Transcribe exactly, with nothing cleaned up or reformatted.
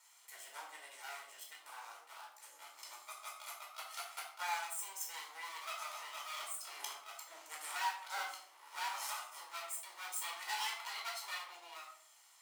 Because you don't get any higher, just get my water pot. Well, it seems to be really open as to the lack of, lack of the rice, the rice. I, I, I actually want to be the